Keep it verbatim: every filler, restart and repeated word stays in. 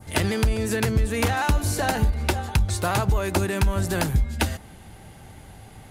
Enemies, enemies, we outside. Starboy, go them us them.